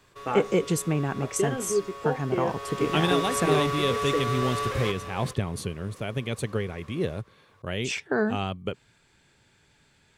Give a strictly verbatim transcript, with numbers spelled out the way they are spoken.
it, it just may not make sense for him at all to do that. I mean, I like so, the idea of thinking he wants to pay his house down sooner. So I think that's a great idea, right? Sure. Uh, but